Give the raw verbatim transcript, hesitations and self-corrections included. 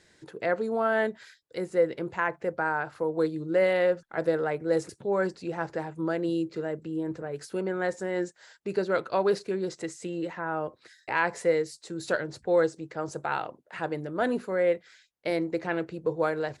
to everyone? Is it impacted by for where you live? Are there like less sports? Do you have to have money to like be into like swimming lessons? Because we're always curious to see how access to certain sports becomes about having the money for it and the kind of people who are left